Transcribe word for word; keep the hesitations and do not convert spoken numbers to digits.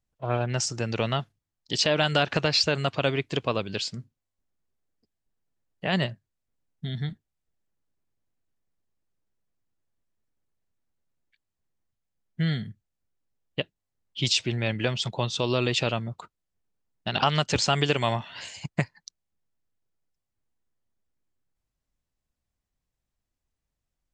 Aa, nasıl denir ona? Ya, çevrende arkadaşlarına para biriktirip alabilirsin. Yani. Hı hı. Hmm. Ya, hiç bilmiyorum, biliyor musun? Konsollarla hiç aram yok. Yani anlatırsan bilirim ama.